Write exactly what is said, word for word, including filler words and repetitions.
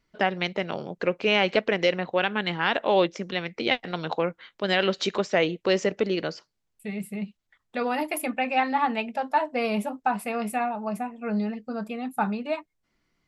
Totalmente no. Creo que hay que aprender mejor a manejar o simplemente ya no mejor poner a los chicos ahí. Puede ser peligroso. Sí, sí. Lo bueno es que siempre quedan las anécdotas de esos paseos esa, o esas reuniones que uno tiene en familia